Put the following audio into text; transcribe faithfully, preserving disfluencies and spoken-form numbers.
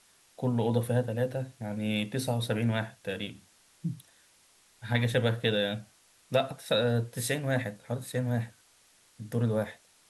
كل أوضة فيها تلاتة، يعني تسعة وسبعين واحد تقريبا. حاجة شبه كده يعني. لا تس- تسعين واحد، حوالي تسعين واحد الدور الواحد.